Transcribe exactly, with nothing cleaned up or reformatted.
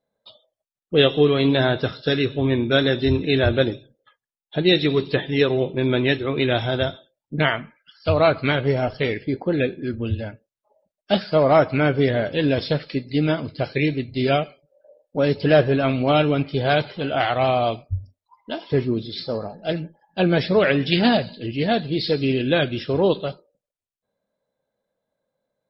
ويقول إنها تختلف من بلد إلى بلد، هل يجب التحذير ممن يدعو إلى هذا؟ نعم، الثورات ما فيها خير في كل البلدان، الثورات ما فيها إلا سفك الدماء وتخريب الديار وإتلاف الأموال وانتهاك الأعراض، لا تجوز الثورات. المشروع الجهاد، الجهاد في سبيل الله بشروطه،